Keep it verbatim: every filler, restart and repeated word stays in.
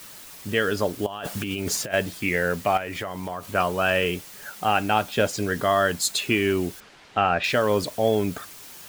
there is a lot being said here by Jean-Marc Vallée, uh, not just in regards to uh, Cheryl's own